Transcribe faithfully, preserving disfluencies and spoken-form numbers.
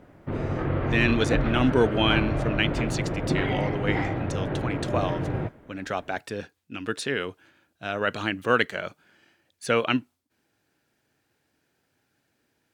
then was at number one from nineteen sixty-two all the way until twenty twelve, when it dropped back to number two, uh, right behind Vertigo. So I'm